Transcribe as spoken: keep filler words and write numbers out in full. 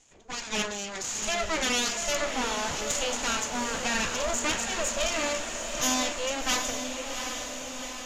One of them was super nice, super cool, and she thought, well, God, it was sexy as hell, and you got to